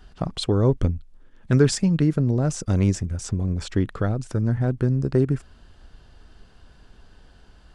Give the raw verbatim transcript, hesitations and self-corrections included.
Shops were open, and there seemed even less uneasiness among the street crowds than there had been the day before.